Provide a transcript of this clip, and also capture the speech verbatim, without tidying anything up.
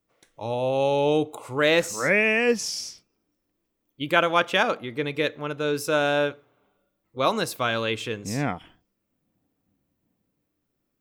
Oh, Chris. Chris. You got to watch out. You're going to get one of those uh, wellness violations. Yeah.